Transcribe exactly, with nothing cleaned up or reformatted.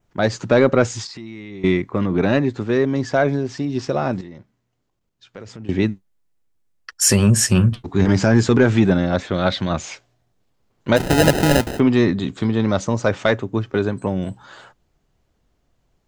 Mas se tu pega pra assistir quando grande, tu vê mensagens assim de, sei lá, de superação de vida, Sim, sim. mensagens sobre a vida, né? Acho, acho massa. Mas é, filme de, de- filme de animação, sci-fi, tu curte, por exemplo, um